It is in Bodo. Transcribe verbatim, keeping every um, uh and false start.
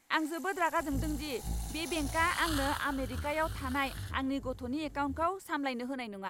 आं जोबोद रागा जोंदों दि बे बेंकआ आंनो आमेरिकायाव थानाय आंनि गथ'नि एकाउन्टखौ सामलायनो होनाय नङा।